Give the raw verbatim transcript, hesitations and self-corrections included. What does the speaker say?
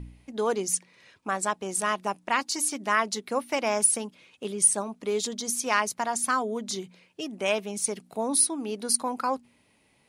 Mas apesar da praticidade que oferecem, eles são prejudiciais para a saúde e devem ser consumidos com cautela.